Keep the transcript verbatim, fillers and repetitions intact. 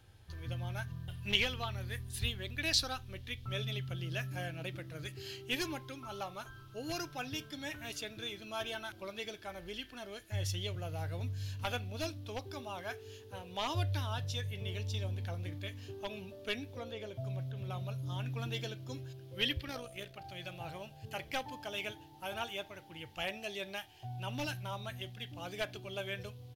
விதமான நிகழ்வானது ஸ்ரீ வெங்கடேஸ்வரா மெட்ரிக் மேல்நிலைப் பள்ளியில் நடைபெற்றது. இது மட்டும் அல்லாமல் ஒவ்வொரு பள்ளிக்குமே சென்று இது மாதிரியான குழந்தைகளுக்கான விழிப்புணர்வு செய்ய உள்ளதாகவும் அதன் முதல் துவக்கமாக மாவட்ட ஆட்சியர் இந்நிகழ்ச்சியில் வந்து கலந்துக்கிட்டு அவங்க பெண் குழந்தைகளுக்கு மட்டும் இல்லாமல் ஆண் குழந்தைகளுக்கும் விழிப்புணர்வு ஏற்படுத்தும் விதமாகவும் தற்காப்பு கலைகள் அதனால் ஏற்படக்கூடிய பயன்கள் என்ன, நம்மளை நாம் எப்படி பாதுகாத்து கொள்ள வேண்டும்